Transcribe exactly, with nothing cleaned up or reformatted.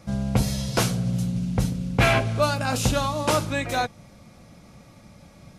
But I sure think I